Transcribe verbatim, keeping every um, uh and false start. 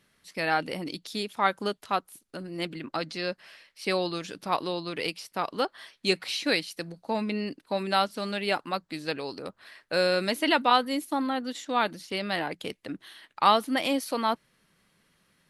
herhalde. Hani iki farklı tat, ne bileyim, acı şey olur, tatlı olur, ekşi tatlı yakışıyor işte. Bu kombin kombinasyonları yapmak güzel oluyor. Ee, mesela bazı insanlarda şu vardı, şeyi merak ettim. Ağzına en son